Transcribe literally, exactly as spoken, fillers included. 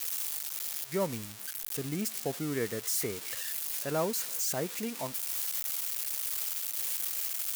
Wyoming, the least populated state, allows cycling on